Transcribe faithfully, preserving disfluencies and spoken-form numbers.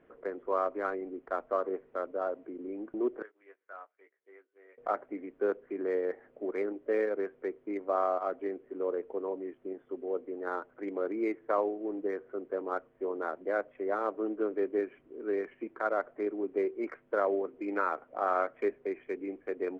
pentru a avea indicatoare stradar billing, nu trebuie să afecteze activitățile curente, respectiv a agenților economici din subordinea primăriei sau unde suntem acționari. De aceea, având în vedere și caracterul de extraordinar a acestei ședințe de